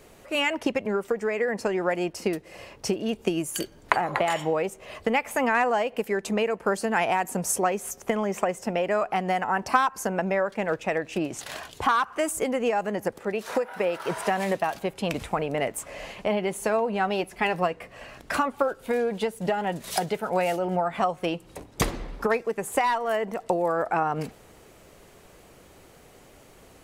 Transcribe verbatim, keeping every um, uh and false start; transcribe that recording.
Can keep it in your refrigerator until you're ready to to eat these uh, bad boys. The next thing I like, if you're a tomato person, I add some sliced, thinly sliced tomato, and then on top some American or cheddar cheese. Pop this into the oven. It's a pretty quick bake. It's done in about fifteen to twenty minutes, and it is so yummy. It's kind of like comfort food, just done a, a different way, a little more healthy. Great with a salad or um,